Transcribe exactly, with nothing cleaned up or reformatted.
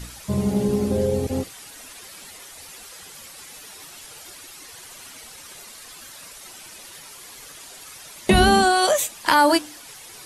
Truth, are we